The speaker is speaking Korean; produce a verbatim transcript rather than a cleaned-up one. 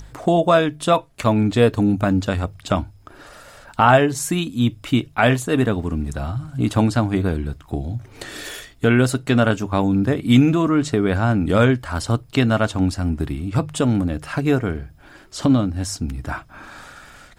포괄적 경제 동반자 협정 알씨이피, 알셉이라고 부릅니다. 이 정상회의가 열렸고 열여섯 개 나라 주 가운데 인도를 제외한 열다섯 개 나라 정상들이 협정문에 타결을 선언했습니다.